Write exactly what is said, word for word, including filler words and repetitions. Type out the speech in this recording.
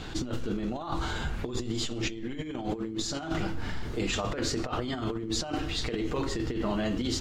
de mémoire, aux éditions J'ai lu, en volume simple. Et je rappelle, c'est pas rien un volume simple, puisqu'à l'époque, c'était dans l'indice